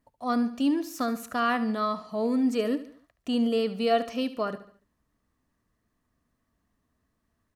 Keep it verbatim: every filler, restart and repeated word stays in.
अन्तिम संस्कार नहोउञ्जेल तिनले व्यर्थै पर्